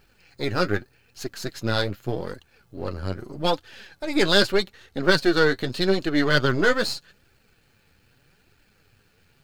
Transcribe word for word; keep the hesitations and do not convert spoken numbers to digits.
eight hundred, six six nine, four one hundred. Walt, and again, last week, investors are continuing to be rather nervous